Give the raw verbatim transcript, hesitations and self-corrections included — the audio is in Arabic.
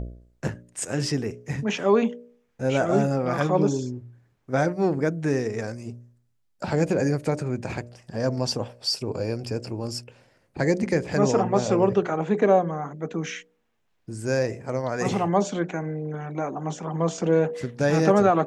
تسألش ليه. مش قوي. لا مش لا، قوي انا لا خالص. بحبه. بحبه بجد يعني. الحاجات القديمة بتاعته كانت بتضحكني، ايام مسرح مصر وايام تياترو مصر. الحاجات دي كانت حلوة مسرح والله مصر قوي. برضك على فكرة ما حبيتهوش. ازاي؟ حرام مسرح عليك. مصر كان، لا لا، مسرح مصر في معتمد بداياته. على